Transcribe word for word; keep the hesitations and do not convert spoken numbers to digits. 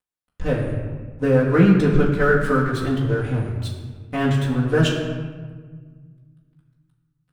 Pay. They agreed to put Carrickfergus into their hands, and to invest